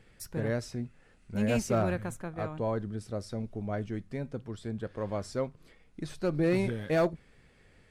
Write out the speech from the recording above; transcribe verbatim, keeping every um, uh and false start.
Esperou. Crescem. Ninguém nessa segura Cascavel. Atual administração com mais de oitenta por cento de aprovação. Isso também é, é algo